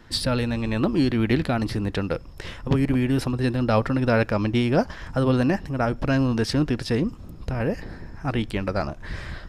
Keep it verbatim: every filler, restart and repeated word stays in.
Install ചെയ്യുന്നത് എങ്ങനെയെന്നും ഈ ഒരു വീഡിയോയിൽ കാണിച്ചു തന്നിട്ടുണ്ട്. അപ്പോൾ ഈ ഒരു വീഡിയോ സംബന്ധിച്ച് എന്തെങ്കിലും ഡൗട്ട് ഉണ്ടെങ്കിൽ താഴെ കമൻറ്റ് ചെയ്യുക. അതുപോലെ തന്നെ നിങ്ങളുടെ അഭിപ്രായങ്ങളും നിർദ്ദേശങ്ങളും തീർച്ചയായും താഴെ അറിയിക്കേണ്ടതാണ്.